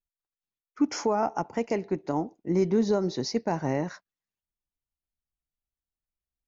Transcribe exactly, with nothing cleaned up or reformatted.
Toutefois, après quelque temps, les deux hommes se séparèrent.